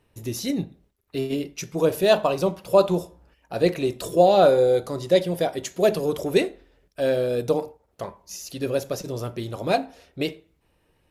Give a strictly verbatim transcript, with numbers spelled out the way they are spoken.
se dessine et tu pourrais faire par exemple trois tours avec les trois euh, candidats qui vont faire. Et tu pourrais te retrouver euh, dans, enfin, c'est ce qui devrait se passer dans un pays normal, mais